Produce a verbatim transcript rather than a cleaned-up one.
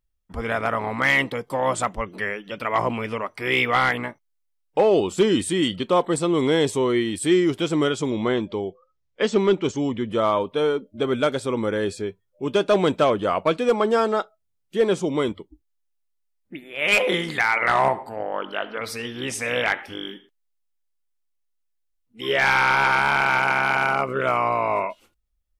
podría dar un aumento y cosas porque yo trabajo muy duro aquí y vaina. Oh, sí, sí, yo estaba pensando en eso y sí, usted se merece un aumento. Ese aumento es suyo ya, usted de verdad que se lo merece. Usted está aumentado ya, a partir de mañana tiene su aumento. ¡Mierda, loco! Ya yo sí hice aquí. ¡Diablo!